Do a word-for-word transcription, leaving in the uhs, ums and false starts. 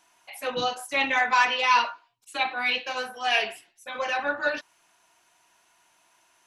So we'll extend our body out, separate those legs. So whatever version